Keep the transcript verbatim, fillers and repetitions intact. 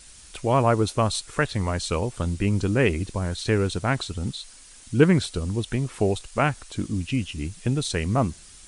While I was thus fretting myself and being delayed by a series of accidents, Livingstone was being forced back to Ujiji in the same month.